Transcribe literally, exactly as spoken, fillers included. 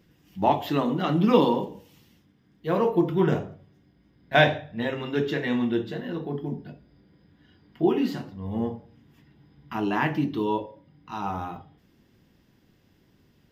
బాక్స్లో ఉంది. అందులో ఎవరో కొట్టుకున్నారు. ఏ నేను ముందు వచ్చాను నేను ముందు వచ్చాను ఏదో కొట్టుకుంటున్నారు. పోలీస్ అతను ఆ లాఠీతో ఆ